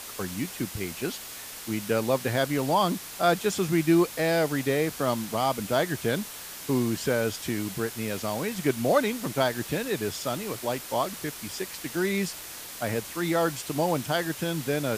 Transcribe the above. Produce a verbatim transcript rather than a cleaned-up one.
or YouTube pages. We'd uh, love to have you along, uh, just as we do every day from Rob in Tigerton, who says to Brittany, as always, good morning from Tigerton. It is sunny with light fog, fifty-six degrees. I had three yards to mow in Tigerton, then a